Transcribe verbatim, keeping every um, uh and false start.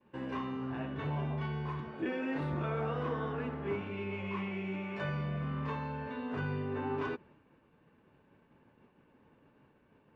and walk through this world with me.